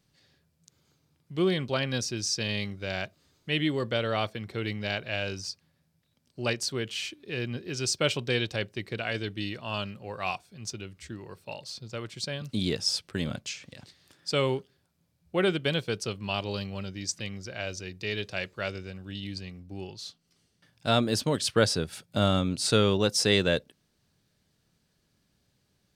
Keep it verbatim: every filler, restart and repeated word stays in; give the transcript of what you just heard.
Boolean blindness is saying that maybe we're better off encoding that as light switch in, is a special data type that could either be on or off instead of true or false. Is that what you're saying? Yes, pretty much, yeah. So what are the benefits of modeling one of these things as a data type rather than reusing bools? Um, it's more expressive. Um, so let's say that